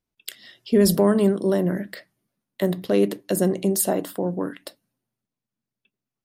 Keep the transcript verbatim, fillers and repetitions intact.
He was born in Lanark, and played as an inside forward.